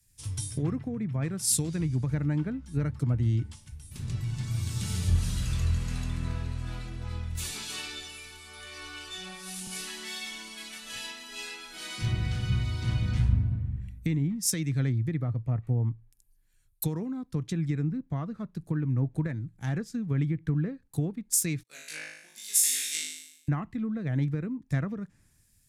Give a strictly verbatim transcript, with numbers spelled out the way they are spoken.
ஒரு கோடி வைரஸ் சோதனை உபகரணங்கள் இறக்குமதி. இனி செய்திகளை விரிவாக பார்ப்போம். கொரோனா தொற்றில் இருந்து பாதுகாத்துக் கொள்ளும் நோக்குடன் அரசு வெளியிட்டுள்ள கோவிட் சேஃப் நாட்டிலுள்ள அனைவரும் தரவிறக்க